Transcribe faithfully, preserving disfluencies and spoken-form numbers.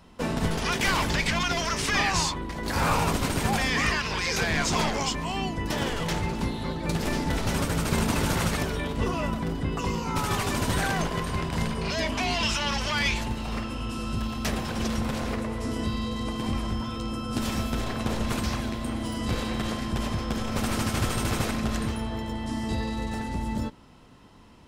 Look out! They coming over the fence! Manhandle these assholes! More ballers on the way!